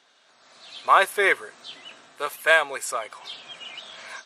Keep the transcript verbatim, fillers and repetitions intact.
My favorite, the family cycle.